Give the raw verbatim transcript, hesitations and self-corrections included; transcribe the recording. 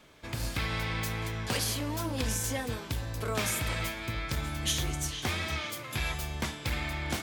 Почему нельзя нам просто жить?